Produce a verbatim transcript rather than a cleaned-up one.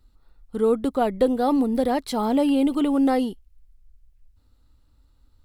రోడ్డుకు అడ్డంగా ముందర చాలా ఏనుగులు ఉన్నాయి.